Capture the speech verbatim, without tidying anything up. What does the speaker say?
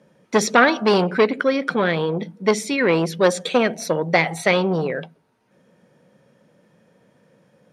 Despite being critically acclaimed, the series was canceled that same year.